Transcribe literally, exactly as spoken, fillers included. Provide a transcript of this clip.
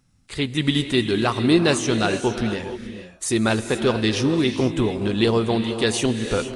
Crédibilité de l'armée nationale populaire. Ces malfaiteurs déjouent et contournent les revendications du peuple.